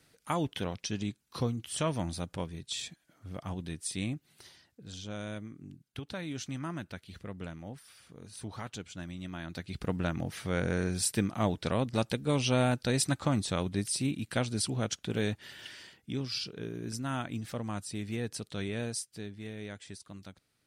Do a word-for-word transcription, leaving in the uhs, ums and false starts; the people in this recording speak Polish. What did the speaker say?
outro, czyli końcową zapowiedź w audycji, że tutaj już nie mamy takich problemów, słuchacze przynajmniej nie mają takich problemów z tym outro, dlatego że to jest na końcu audycji i każdy słuchacz, który już zna informacje, wie co to jest, wie jak się skontaktować